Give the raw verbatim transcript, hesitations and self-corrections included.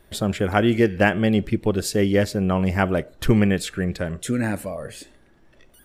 some shit. How do you get that many people to say yes and only have like two minutes screen time? Two and a half hours.